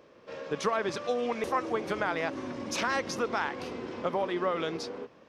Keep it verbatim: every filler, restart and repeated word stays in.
The driver's all front wing for Malia, tags the back of Ollie Rowland.